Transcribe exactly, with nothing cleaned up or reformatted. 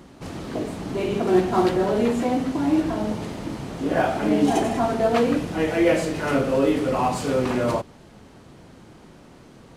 Maybe from an accountability standpoint? Um, yeah, I mean, accountability? I, I guess accountability, but also, you know,